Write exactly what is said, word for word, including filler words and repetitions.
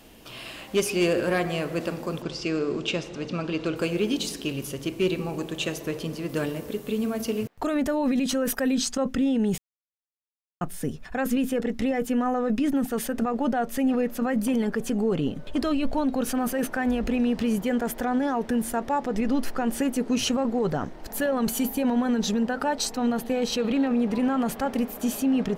Если ранее в этом конкурсе участвовать могли только юридические лица, теперь могут участвовать индивидуальные предприниматели. Кроме того, увеличилось количество премий. Развитие предприятий малого бизнеса с этого года оценивается в отдельной категории. Итоги конкурса на соискание премии президента страны «Алтын Сапа» подведут в конце текущего года. В целом, система менеджмента качества в настоящее время внедрена на ста тридцати семи предприятиях.